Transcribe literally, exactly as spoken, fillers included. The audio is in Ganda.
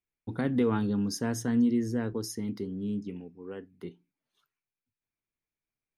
Mukadde wange musaasaanyirizaako ssente nnyingi mu bulwadde.